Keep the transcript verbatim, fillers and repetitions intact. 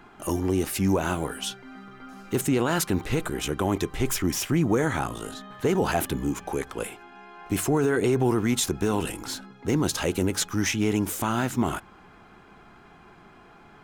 only a few hours. If the Alaskan pickers are going to pick through three warehouses, they will have to move quickly. Before they're able to reach the buildings, they must hike an excruciating five miles.